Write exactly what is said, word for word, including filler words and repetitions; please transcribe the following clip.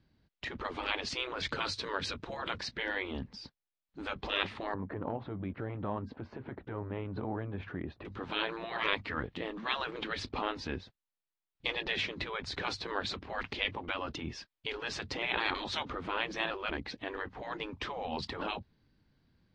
to provide a seamless customer support experience. The platform can also be trained on specific domains or industries to provide more accurate and relevant responses. In addition to its customer support capabilities, Elicit A I also provides analytics and reporting tools to help